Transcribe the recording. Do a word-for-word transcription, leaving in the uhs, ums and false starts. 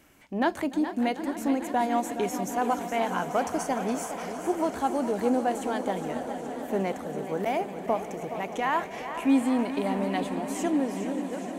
Notre équipe met toute son expérience et son savoir-faire à votre service pour vos travaux de rénovation intérieure. Fenêtres et volets, portes et placards, cuisine et aménagements sur mesure.